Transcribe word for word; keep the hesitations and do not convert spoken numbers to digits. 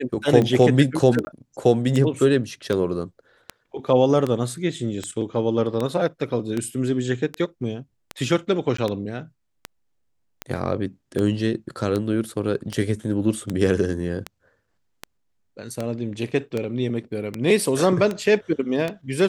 Bir Yok, tane kom- kombin ceket. kom- kombin Oğlum, yapıp böyle mi çıkacaksın oradan? soğuk havalarda nasıl geçineceğiz? Soğuk havalarda nasıl hayatta kalacağız? Üstümüze bir ceket yok mu ya? Tişörtle mi koşalım ya? Ya abi, önce karnını doyur, sonra ceketini bulursun bir yerden ya. Ben sana diyeyim, ceket de önemli, yemek de önemli. Neyse, o zaman ben şey yapıyorum ya. Güzel